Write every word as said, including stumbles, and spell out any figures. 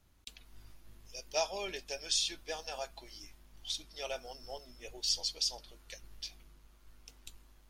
La parole est à Monsieur Bernard Accoyer, pour soutenir l'amendement numéro cent soixante-quatre.